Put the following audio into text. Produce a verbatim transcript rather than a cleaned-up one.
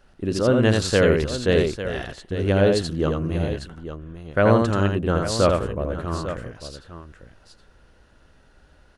It is unnecessary to state that, in the eyes of young men, Valentine did not suffer by the contrast.